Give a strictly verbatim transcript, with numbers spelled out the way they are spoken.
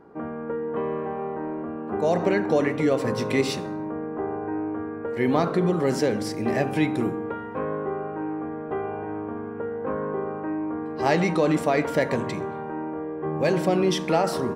Corporate quality of education. Remarkable results in every group. Highly qualified faculty. Well-furnished classroom.